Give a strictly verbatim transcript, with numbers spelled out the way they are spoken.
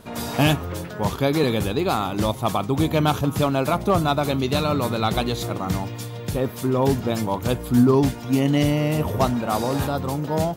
¿Eh? Pues ¿qué quiere que te diga? Los zapatuquis que me ha agenciado en el rastro, nada que envidiar a los de la calle Serrano. Qué flow tengo, qué flow tiene Juan Travolta, tronco.